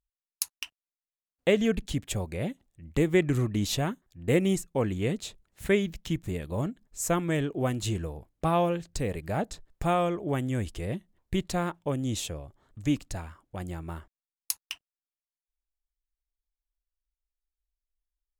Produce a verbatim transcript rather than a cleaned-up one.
Eliud Kipchoge, David Rudisha, Dennis Oliech, Faith Kipyegon, Samuel Wanjiru, Paul Terigat, Paul Wanyoike, Peter Onyisho, Victor Wanyama.